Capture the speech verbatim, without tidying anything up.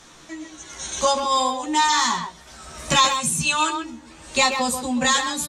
como una tradición que acostumbramos